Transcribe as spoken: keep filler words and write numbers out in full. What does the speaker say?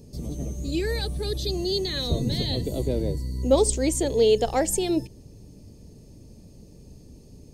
You're approaching me now, so, miss. Okay, okay, okay. Most recently, the R C M P